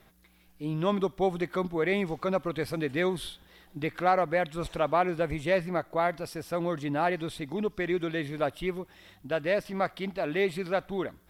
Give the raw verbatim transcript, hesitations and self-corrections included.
Em nome do povo de Camporém, invocando a proteção de Deus, declaro abertos os trabalhos da vigésima quarta sessão ordinária do segundo período legislativo da décima quinta legislatura.